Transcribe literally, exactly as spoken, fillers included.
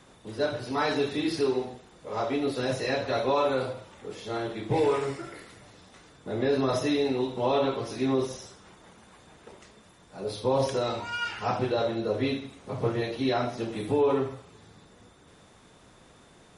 Os tempos mais difíceis, o Rabino só nessa época agora, o Yom Kippur, mas mesmo assim, na última hora, conseguimos a resposta rápida do David para vir aqui antes de Yom Kippur.